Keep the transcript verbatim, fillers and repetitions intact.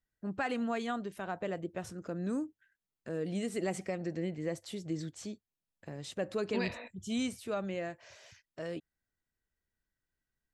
n'ont pas les moyens de faire appel à des personnes comme nous, euh, l'idée, c'est, là, c'est quand même de donner des astuces, des outils. Euh, je ne sais pas toi quel ouais. outil tu utilises, tu vois, mais... Euh, euh,